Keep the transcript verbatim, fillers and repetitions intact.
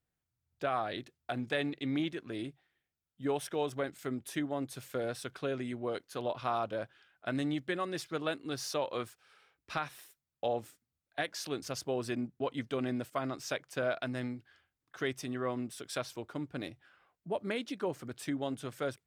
died, and then immediately your scores went from two one to first, so clearly you worked a lot harder. And then you've been on this relentless sort of path of excellence, I suppose, in what you've done in the finance sector and then creating your own successful company. What made you go from a two one to a first?